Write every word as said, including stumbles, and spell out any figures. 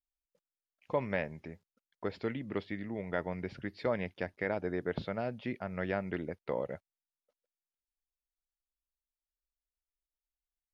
Commenti: questo libro si dilunga con descrizioni e chiacchierate dei personaggi, annoiando il lettore.